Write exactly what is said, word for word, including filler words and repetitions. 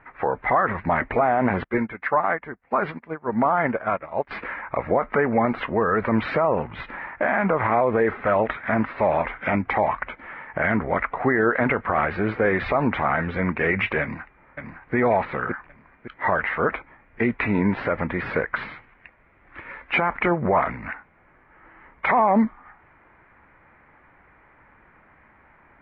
for part of my plan has been to try to pleasantly remind adults of what they once were themselves, and of how they felt and thought and talked, and what queer enterprises they sometimes engaged in. The author, Hartford, eighteen seventy-six. Chapter one. Tom,